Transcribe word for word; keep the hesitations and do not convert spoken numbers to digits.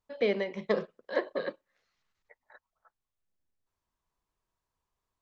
Pena.